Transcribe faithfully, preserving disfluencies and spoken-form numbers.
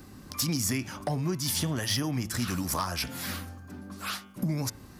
optimiser en modifiant la géométrie de l'ouvrage ou en